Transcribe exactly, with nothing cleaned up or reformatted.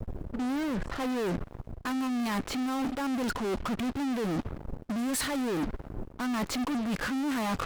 बियो सायो। आं आंनि आथिङाव डाम्बेलखौ खोख्लैफ्लांदों। बियो सायो। आं आथिंखौ दिखांनो हायाखै।